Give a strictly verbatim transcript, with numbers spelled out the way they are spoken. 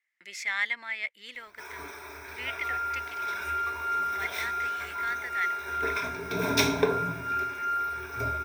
വിശാലമായ ഈ ലോകത്ത് വീട്ടിലൊറ്റയ്ക്കിരിക്കുമ്പോൾ വല്ലാത്ത ഏകാന്തത അനുഭവപ്പെടുന്നു.